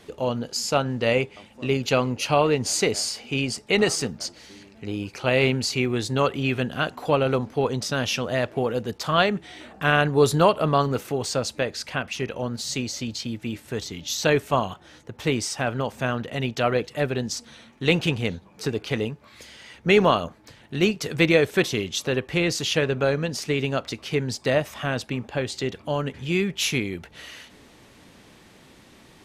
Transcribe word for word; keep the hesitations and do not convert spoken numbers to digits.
On Sunday, Lee Jong-chol insists he's innocent. Lee claims he was not even at Kuala Lumpur International Airport at the time and was not among the four suspects captured on C C T V footage. So far, the police have not found any direct evidence linking him to the killing. Meanwhile, leaked video footage that appears to show the moments leading up to Kim's death has been posted on YouTube.